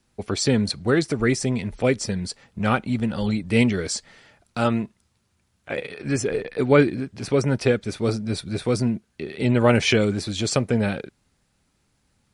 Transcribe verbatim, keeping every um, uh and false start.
Well, for Sims, where's the racing in Flight Sims? Not even Elite Dangerous. Um, I, this it was this wasn't a tip. This wasn't this this wasn't in the run of show. This was just something that